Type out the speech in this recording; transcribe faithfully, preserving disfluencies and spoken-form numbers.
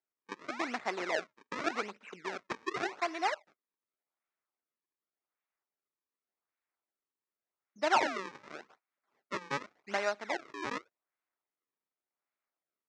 بتحبي المخللات، بتحبي انك تحبيها، بتحبي المخللات. ده بقى ما يعتبر